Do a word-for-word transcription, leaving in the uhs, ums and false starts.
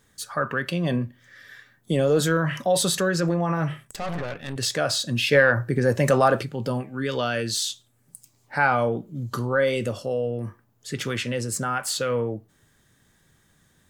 It's heartbreaking. And, you know, those are also stories that we want to talk about and discuss and share, because I think a lot of people don't realize how gray the whole situation is. It's not so